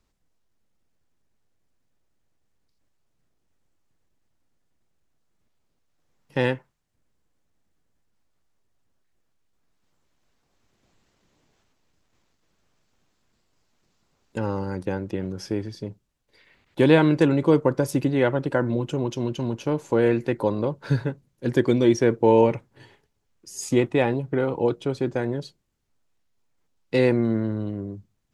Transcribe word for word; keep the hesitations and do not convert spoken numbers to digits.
¿Qué? Ah, ya entiendo, sí, sí, sí. Yo realmente el único deporte así que llegué a practicar mucho, mucho, mucho, mucho fue el taekwondo. El taekwondo hice por siete años, creo, ocho, siete años. Em,